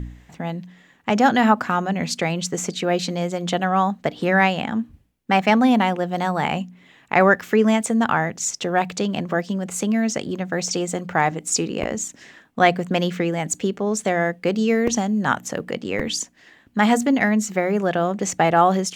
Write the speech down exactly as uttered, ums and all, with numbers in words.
Catherine, I don't know how common or strange the situation is in general, but here I am. My family and I live in L A. I work freelance in the arts, directing and working with singers at universities and private studios. Like with many freelance peoples, there are good years and not so good years. My husband earns very little despite all his